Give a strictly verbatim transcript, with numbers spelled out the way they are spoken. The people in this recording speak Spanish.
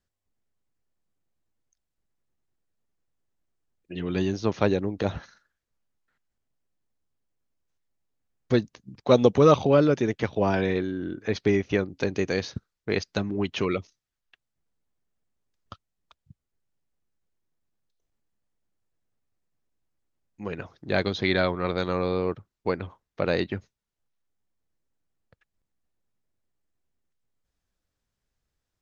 League of Legends no falla nunca. Pues cuando puedas jugarlo tienes que jugar el Expedición treinta y tres. Está muy chulo. Bueno, ya conseguirá un ordenador bueno para ello.